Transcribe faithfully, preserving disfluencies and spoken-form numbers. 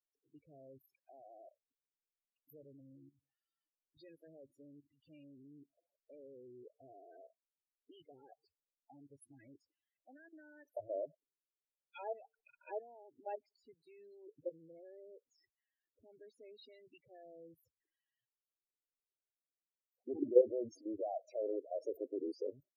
because uh, what her name, Jennifer Hudson, became a uh, EGOT on this night, and I'm not. Uh-huh. I I don't like to do the merit conversation because. Who was EGOT titled as a producer?